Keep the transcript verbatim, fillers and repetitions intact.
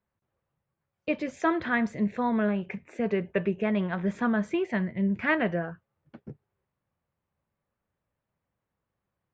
It is sometimes informally considered the beginning of the summer season in Canada.